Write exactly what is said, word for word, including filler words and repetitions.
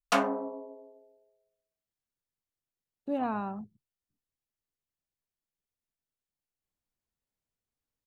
对啊，